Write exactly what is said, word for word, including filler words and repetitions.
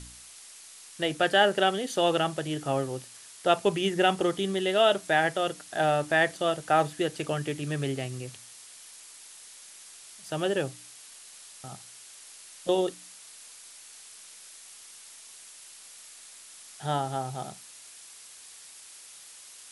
नहीं पचास ग्राम नहीं, सौ ग्राम पनीर खाओ रोज़, तो आपको बीस ग्राम प्रोटीन मिलेगा और फैट और फैट्स और कार्ब्स भी अच्छी क्वांटिटी में मिल जाएंगे। समझ रहे हो? हाँ। तो हाँ हाँ हाँ